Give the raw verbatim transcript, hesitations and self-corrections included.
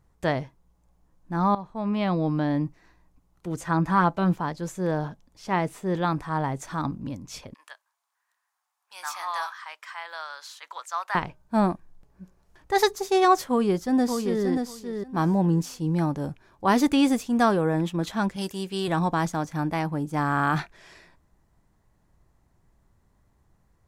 对，然后后面我们补偿他的办法就是下一次让他来唱免钱的，免钱的，还开了水果招待。嗯，但是这些要求也真的是也真的是蛮莫名其妙的。我还是第一次听到有人什么唱 K T V， 然后把小强带回家。